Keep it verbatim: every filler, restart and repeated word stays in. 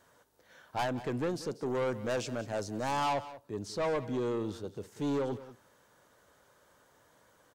I am convinced that the word measurement has now been so abused that the field